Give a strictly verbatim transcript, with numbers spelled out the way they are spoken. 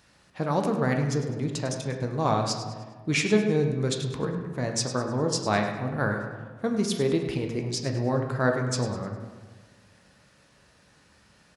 Had all the writings of the New Testament been lost, we should have known the most important events of our Lord's life on earth from these faded paintings and worn carvings alone.